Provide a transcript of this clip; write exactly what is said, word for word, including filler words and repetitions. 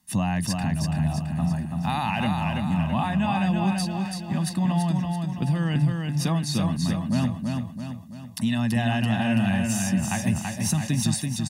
flags, flags kind of coming out. I'm like, ah, I don't know, I don't know. I know, I know. What's, what's, you know, what's going on with her and her and so and so? Well, well, you know, Dad, I don't, I don't know. It's, I, I, I, something just, just